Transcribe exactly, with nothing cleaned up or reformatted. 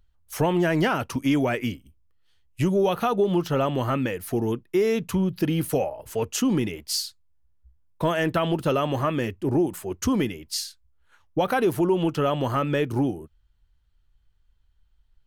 From Nyanya to A Y E. You go waka go Murtala Mohammed for road A two three four for two minutes. Come enter Murtala Mohammed road for two minutes. Waka dey follow Murtala Mohammed road.